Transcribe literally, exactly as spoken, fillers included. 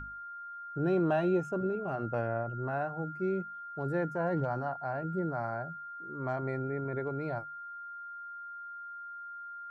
नहीं, मैं ये सब नहीं मानता यार। मैं हूँ कि मुझे चाहे गाना आए कि ना आए, मैं मेनली मेरे को नहीं आता।